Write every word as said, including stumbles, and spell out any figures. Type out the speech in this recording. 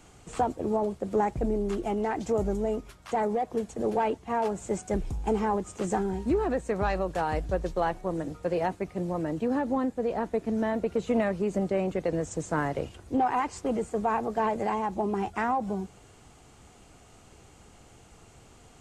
something wrong with the black community and not draw the link directly to the white power system and how it's designed. You have a survival guide for the black woman, for the African woman. Do you have one for the African man? Because you know he's endangered in this society. No, actually the survival guide that I have on my album